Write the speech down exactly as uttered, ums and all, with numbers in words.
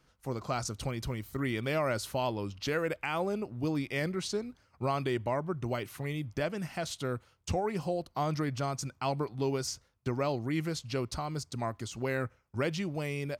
for the class of twenty twenty-three, and they are as follows: Jared Allen, Willie Anderson, Rondé Barber, Dwight Freeney, Devin Hester, Torrey Holt, Andre Johnson, Albert Lewis, Darrelle Revis, Joe Thomas, DeMarcus Ware, Reggie Wayne,